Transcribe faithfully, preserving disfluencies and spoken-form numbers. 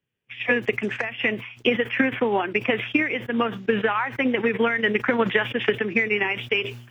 sure that the confession is a truthful one, because here is the most bizarre thing that we've learned in the criminal justice system here in the United States.